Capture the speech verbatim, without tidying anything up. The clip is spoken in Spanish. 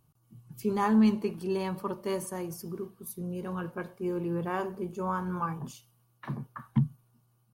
Finalmente, Guillem Forteza y su grupo se unieron al Partido Liberal de Joan March.